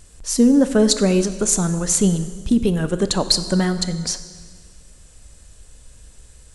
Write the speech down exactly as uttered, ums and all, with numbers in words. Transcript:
Soon the first rays of the sun were seen, peeping over the tops of the mountains.